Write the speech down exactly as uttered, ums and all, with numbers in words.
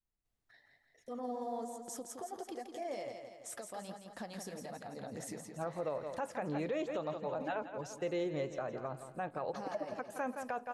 その、そ、そこの時だけスカパに加入するみたいな感じなんですよ。なるほど。確かに緩い人の方が長く押してるイメージあります。なんかお金をたくさん使っ